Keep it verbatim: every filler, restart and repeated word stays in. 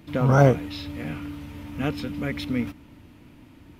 Otherwise. Right. Yeah. That's what makes me